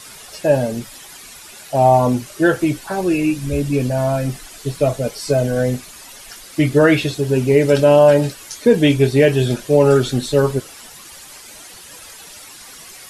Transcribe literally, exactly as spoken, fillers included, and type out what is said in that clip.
ten. Um, Griffey, probably eight, maybe a nine, just off that centering. Be gracious if they gave a nine. Could be because the edges and corners and surface